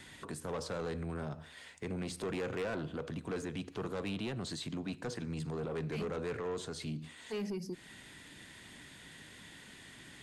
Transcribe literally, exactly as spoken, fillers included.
que está basada en una, en una historia real. La película es de Víctor Gaviria, no sé si lo ubicas, el mismo de La vendedora sí. de rosas y... Sí, sí, sí.